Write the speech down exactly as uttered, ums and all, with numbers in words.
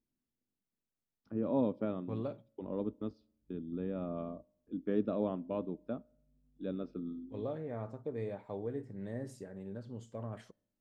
هي اه فعلا ممكن ولا تكون قربت ناس في اللي هي البعيدة قوي عن بعض وبتاع، اللي هي الناس ال... والله اعتقد هي حولت الناس، يعني الناس مصطنعه